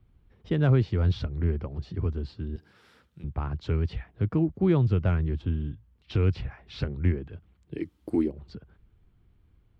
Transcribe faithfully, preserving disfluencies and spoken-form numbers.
现在会喜欢省略东西，或者是嗯把它遮起来。雇雇用者当然就是遮起来、省略的，所以雇用者。